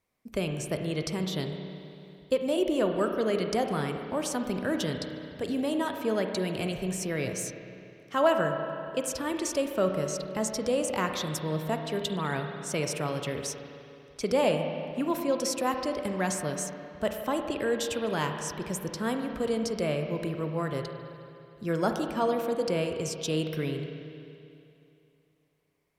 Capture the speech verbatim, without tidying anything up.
Things that need attention. It may be a work-related deadline or something urgent, but you may not feel like doing anything serious. However, it's time to stay focused, as today's actions will affect your tomorrow, say astrologers. Today, you will feel distracted and restless, but fight the urge to relax because the time you put in today will be rewarded. Your lucky color for the day is jade green.